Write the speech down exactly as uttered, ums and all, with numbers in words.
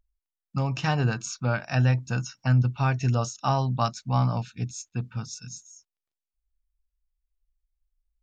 No candidates were elected and the party lost all but one of its deposits.